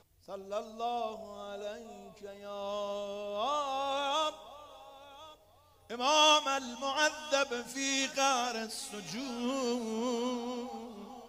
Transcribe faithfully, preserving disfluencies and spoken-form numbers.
صلى الله عليك يا إمام المعذب في غار السجود.